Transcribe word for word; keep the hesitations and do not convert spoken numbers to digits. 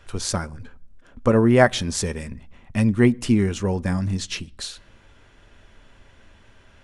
'Twas silent, but a reaction set in, and great tears rolled down his cheeks.